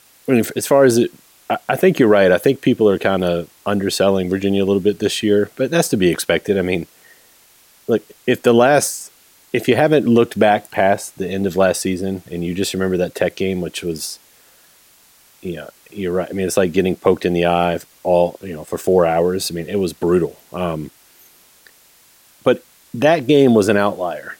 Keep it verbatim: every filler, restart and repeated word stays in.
I mean, as far as it, I think you're right. I think people are kind of underselling Virginia a little bit this year, but that's to be expected. I mean, look, if the last, if you haven't looked back past the end of last season and you just remember that Tech game, which was, you know, you're right. I mean, it's like getting poked in the eye all, you know, for four hours. I mean, it was brutal. Um, but that game was an outlier.